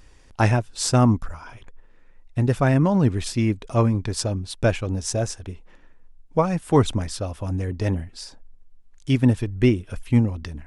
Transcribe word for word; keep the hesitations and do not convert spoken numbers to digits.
I have some pride, and if I am only received owing to some special necessity, why force myself on their dinners, even if it be a funeral dinner?